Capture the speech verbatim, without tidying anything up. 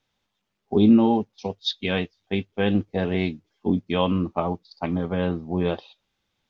Hwynw, Trotskiaid, peipen, cerrig, llwydion, ffawt, tangnefedd, fwyell.